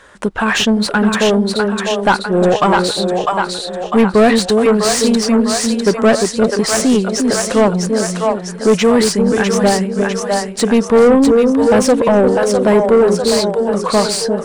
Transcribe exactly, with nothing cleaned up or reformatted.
The passions and toils that wore us. We breast for the seasons the breadth of the seas that throng, rejoicing as they, to be born as of old they bore us across